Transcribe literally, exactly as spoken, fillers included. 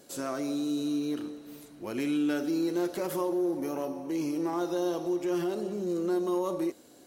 سعير وللذين كفروا بربهم عذاب جهنم وبئس